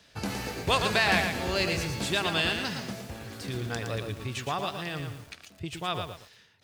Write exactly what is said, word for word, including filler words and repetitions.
Welcome back, ladies and gentlemen, to Nightlight with Pete Schwaba. I am Pete Schwaba.